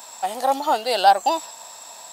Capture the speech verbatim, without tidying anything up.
பயங்கரமாக வந்து எல்லாருக்கும்